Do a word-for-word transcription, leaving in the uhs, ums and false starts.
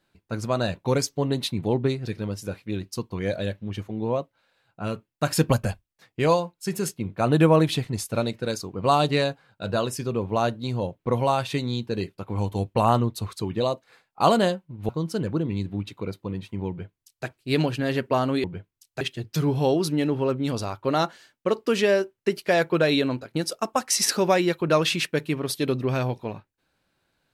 takzvané korespondenční volby, řekneme si za chvíli, co to je a jak může fungovat, tak se plete. Jo, sice s tím kandidovali všechny strany, které jsou ve vládě, dali si to do vládního prohlášení, tedy takového toho plánu, co chcou dělat, ale ne, dokonce nebude měnit vůči korespondenční volby. Tak je možné, že plánují volby. Tak ještě druhou změnu volebního zákona, protože teďka jako dají jenom tak něco a pak si schovají jako další špeky prostě do druhého kola.